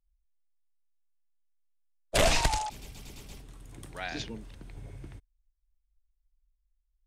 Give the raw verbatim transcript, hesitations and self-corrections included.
Rad. This one.